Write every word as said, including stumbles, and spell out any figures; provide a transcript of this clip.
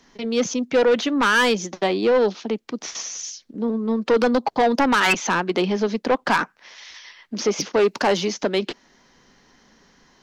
pandemia, assim, piorou demais. Daí eu falei, putz, não, não tô dando conta mais, sabe? Daí resolvi trocar. Não sei se foi por causa disso também que